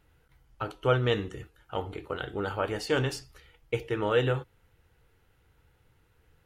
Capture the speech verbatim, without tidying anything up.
Actualmente, aunque con algunas variaciones, este modelo